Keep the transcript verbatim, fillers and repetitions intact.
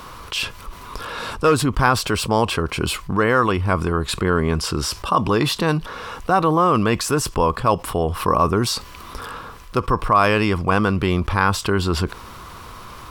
Those who pastor small churches rarely have their experiences published, and that alone makes this book helpful for others. The propriety of women being pastors is a